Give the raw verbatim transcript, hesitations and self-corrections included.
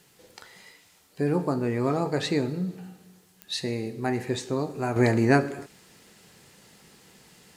Pero cuando llegó la ocasión, se manifestó la realidad.